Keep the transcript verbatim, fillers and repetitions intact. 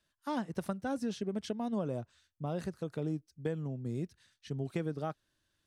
אה, את הפנטזיה שבאמת שמענו עליה, מערכת כלכלית בינלאומית, שמורכבת רק